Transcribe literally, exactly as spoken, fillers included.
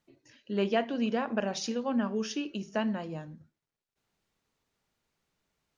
Lehiatu dira Brasilgo nagusi izan nahian.